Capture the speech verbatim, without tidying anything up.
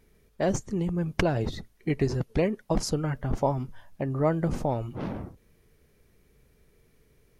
As the name implies, it is a blend of sonata form and rondo form.